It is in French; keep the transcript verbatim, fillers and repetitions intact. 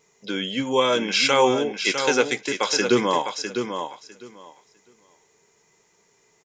de Yuan Shao est très affecté par ces deux morts.